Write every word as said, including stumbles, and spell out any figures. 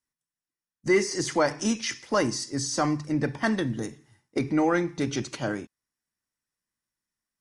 This is where each place is summed independently, ignoring digit carry.